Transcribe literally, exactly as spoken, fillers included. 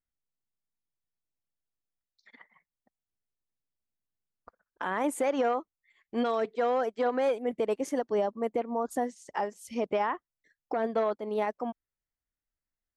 Ah, ¿en serio? No, yo, yo me, me enteré que se le podía meter mods al, al G T A cuando tenía como